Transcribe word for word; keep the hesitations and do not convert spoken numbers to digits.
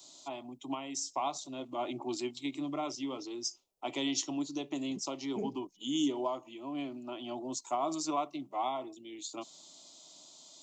é muito mais fácil, né? Inclusive, do que aqui no Brasil, às vezes. Aqui a gente fica muito dependente só de rodovia ou avião, em, em alguns casos, e lá tem vários meios de transporte.